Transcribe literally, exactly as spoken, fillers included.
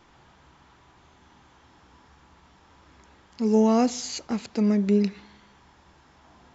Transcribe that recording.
луаз автомобиль